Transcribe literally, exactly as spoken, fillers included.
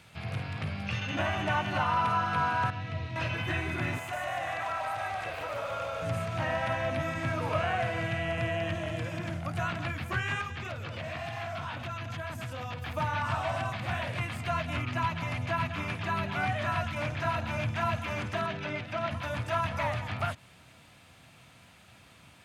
May not lie, the things we say will difference anyway. We're gonna be real good. Yeah, I'm gonna dress up fine. Okay. It's doggy, doggy, doggy, doggy, doggy, doggy, doggy, doggy, doggy, doggy, doggy.